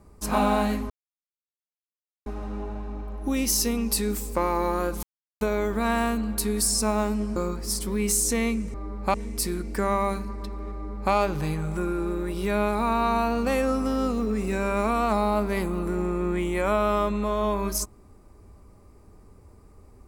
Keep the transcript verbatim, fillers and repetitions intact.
high. We sing to Father and to Son, Ghost. We sing up to God. Alleluia, alleluia, alleluia, most